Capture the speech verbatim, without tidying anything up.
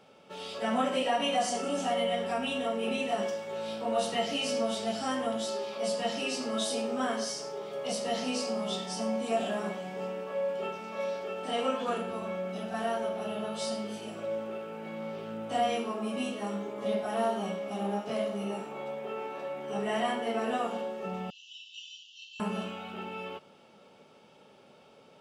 La muerte y la vida se cruzan en el camino, mi vida, como espejismos lejanos, espejismos sin más, espejismos sin tierra. Traigo el cuerpo preparado para la ausencia. Traigo mi vida preparada para la pérdida. Hablarán de valor.